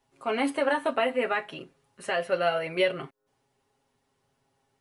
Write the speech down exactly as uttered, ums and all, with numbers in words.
Con este brazo parece Bucky, o sea, el soldado de invierno.